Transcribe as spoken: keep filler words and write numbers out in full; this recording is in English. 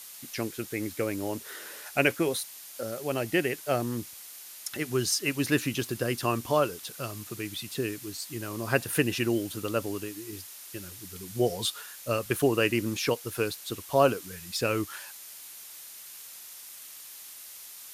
chunks of things going on. And of course, uh, when I did it, um, it was it was literally just a daytime pilot um, for B B C Two. It was, you know, and I had to finish it all to the level that it is, you know, that it was uh, before they'd even shot the first sort of pilot, really. So